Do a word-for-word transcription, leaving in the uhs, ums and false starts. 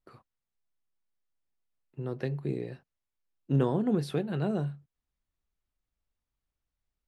No tengo idea. No, no me suena nada.